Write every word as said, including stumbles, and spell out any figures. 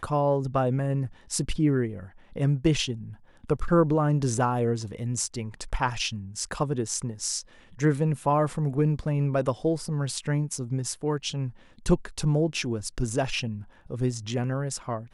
called by men superior, ambition, the purblind desires of instinct, passions, covetousness, driven far from Gwynplaine by the wholesome restraints of misfortune, took tumultuous possession of his generous heart.